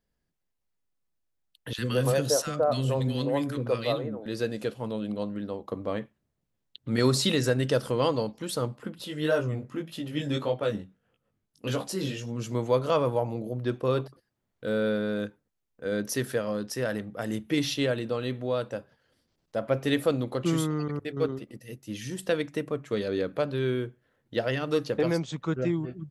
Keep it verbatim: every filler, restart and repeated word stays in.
J'aimerais J'aimerais faire faire ça ça dans dans une une grande ville grande ville comme comme Paris, Paris, donc donc les années quatre-vingts dans une grande ville dans- comme Paris, mais aussi les années quatre-vingts dans plus un plus petit village ou une plus petite ville de campagne. Genre, tu sais, je, je me vois grave avoir mon groupe de potes, euh, euh, tu sais, faire, euh, tu sais, aller, aller pêcher, aller dans les bois. T'as, t'as pas de téléphone, donc quand tu sors avec tes potes, Hmm. t'es, t'es- t'es juste avec tes potes, tu vois. Il n'y a, y a pas de. Il y a rien d'autre, il y a Et personne. même ce côté où,